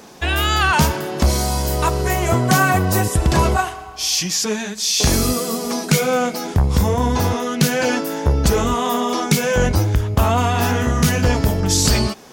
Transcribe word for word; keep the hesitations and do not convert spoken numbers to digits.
I'll be your righteous lover. She said, sugar, honey, darling, I really want to sing